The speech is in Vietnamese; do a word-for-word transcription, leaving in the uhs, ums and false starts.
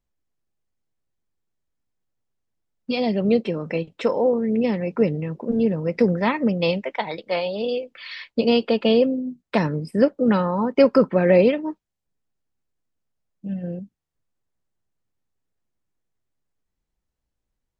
Nghĩa là giống như kiểu cái chỗ, nghĩa là cái quyển cũng như là cái thùng rác mình ném tất cả những cái những cái cái cái cảm xúc nó tiêu cực vào đấy đúng không? Ừ.